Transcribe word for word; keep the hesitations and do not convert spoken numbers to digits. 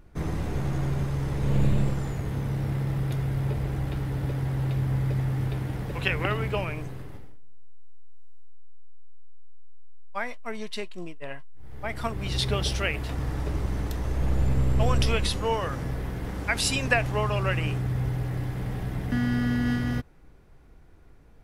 Okay, where are we going? Why are you taking me there? Why can't we just go straight? I want to explore. I've seen that road already.